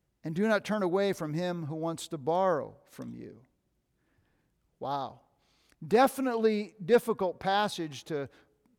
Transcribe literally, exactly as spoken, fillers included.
And do not turn away from him who wants to borrow from you. Wow. Definitely difficult passage to